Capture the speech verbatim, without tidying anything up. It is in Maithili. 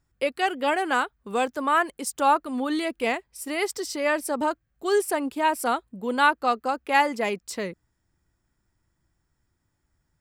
एकर गणना वर्तमान स्टॉक मूल्यकेँ श्रेष्ठ शेयरसभक कुल सङ्ख्यासँ गुणा कऽ कऽ कयल जाइत छै।